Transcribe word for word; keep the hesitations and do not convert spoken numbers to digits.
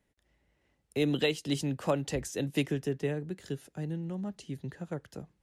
Im rechtlichen Kontext entwickelte der Begriff einen normativen Charakter.